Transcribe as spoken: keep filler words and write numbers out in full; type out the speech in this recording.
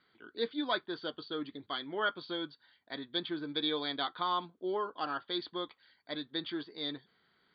If you like this episode, you can find more episodes at adventures in videoland dot com or on our Facebook at Adventures in